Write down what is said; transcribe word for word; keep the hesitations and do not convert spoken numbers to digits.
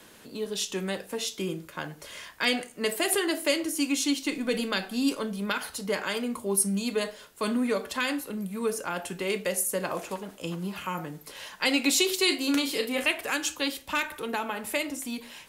ihre Stimme verstehen kann. Eine fesselnde Fantasy-Geschichte über die Magie und die Macht der einen großen Liebe von New York Times und U S A Today Bestseller-Autorin Amy Harmon. Eine Geschichte, die mich direkt anspricht, packt und da mein Fantasy